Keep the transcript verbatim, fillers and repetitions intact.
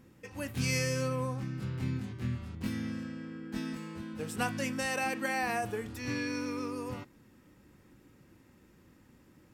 With you, there's nothing that I'd rather do.